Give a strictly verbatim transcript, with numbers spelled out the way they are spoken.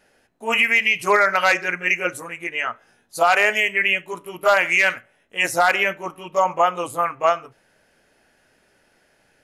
कुछ भी नहीं छोड़न लगा। इधर मेरी गल सुनी कि नहीं, सारिया दी जिहड़ियां करतूतां हैगियां ये सारियां करतूतां बंद हो सन बंद।